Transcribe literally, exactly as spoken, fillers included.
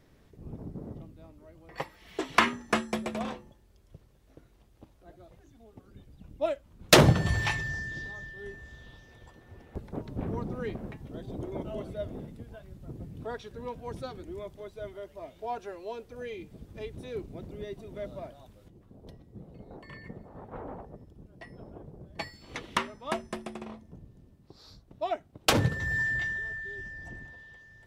Jump down the right way. Back up. Foot. four three. Correction three one four seven. Correction three one four seven. three one four seven, verify. Quadrant one three eight two. one three eight two, verify. Jump up. Fire.